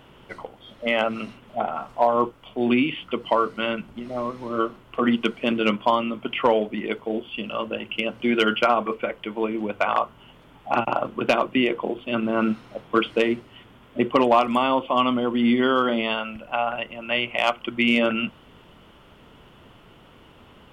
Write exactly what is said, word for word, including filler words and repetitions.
vehicles. And uh, our police department, you know, we're pretty dependent upon the patrol vehicles. You know, they can't do their job effectively without uh, without vehicles. And then, of course, they they put a lot of miles on them every year, and uh, and they have to be in